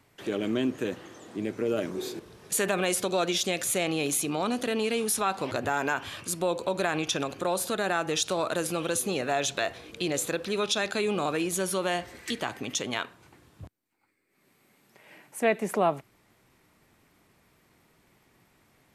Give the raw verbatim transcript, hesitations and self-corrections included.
elemente i ne predajemo se. sedamnaestogodišnje Ksenija i Simona treniraju svakoga dana. Zbog ograničenog prostora rade što raznovrsnije vežbe i nestrpljivo čekaju nove izazove i takmičenja. Svetislav